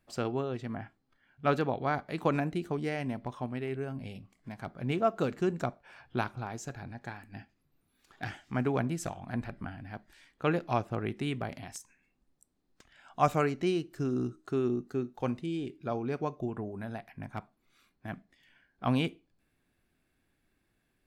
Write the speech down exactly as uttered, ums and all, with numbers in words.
เซิร์ฟเวอร์ใช่ไหมเราจะบอกว่าไอ้คนนั้นที่เขาแย่เนี่ยเพราะเขาไม่ได้เรื่องเองนะครับอันนี้ก็เกิดขึ้นกับหลากหลายสถานการณ์นะอ่ะมาดูอันที่สองอันถัดมานะครับเขาเรียก authority bias authority คือคือคือคนที่เราเรียกว่ากูรูนั่นแหละนะครับนะเอางี้